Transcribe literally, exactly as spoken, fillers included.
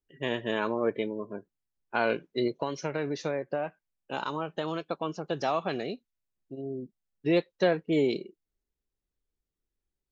হ্যাঁ, হ্যাঁ, আমার ওইটাই মনে হয়। আর এই কনসার্টের বিষয়টা, আহ, আমার তেমন একটা কনসার্টে যাওয়া হয় নাই। উম, দুই একটা আর কি।